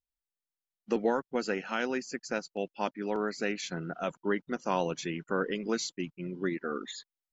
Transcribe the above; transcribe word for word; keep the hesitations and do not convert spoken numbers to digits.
The work was a highly successful popularization of Greek mythology for English-speaking readers.